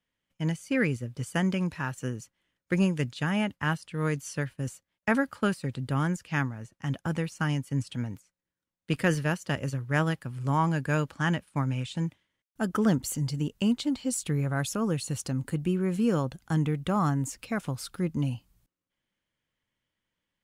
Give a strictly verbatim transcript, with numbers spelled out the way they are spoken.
in a series of descending passes, bringing the giant asteroid's surface ever closer to Dawn's cameras and other science instruments. Because Vesta is a relic of long-ago planet formation, a glimpse into the ancient history of our solar system could be revealed under Dawn's careful scrutiny.